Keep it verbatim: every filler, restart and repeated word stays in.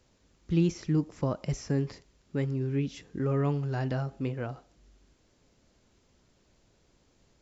Please Look For Essence when YOU REACH Lorong Lada Merah